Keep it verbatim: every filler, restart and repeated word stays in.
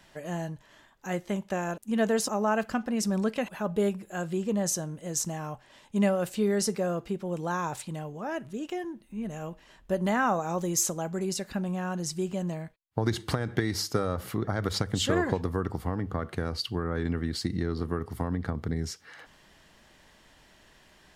And I think that, you know, there's a lot of companies. I mean, look at how big uh, veganism is now. You know, a few years ago, people would laugh, you know, what, vegan? You know, but now all these celebrities are coming out as vegan. They're all these plant-based uh, food. I have a second sure. show called the Vertical Farming Podcast where I interview C E Os of vertical farming companies.